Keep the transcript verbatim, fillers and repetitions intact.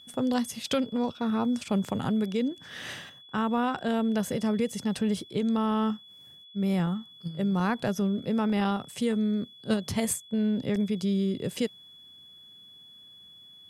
fünfunddreißig-Stunden-Woche haben, schon von Anbeginn. Aber ähm, das etabliert sich natürlich immer mehr mhm. im Markt. Also immer mehr Firmen äh, testen irgendwie die vier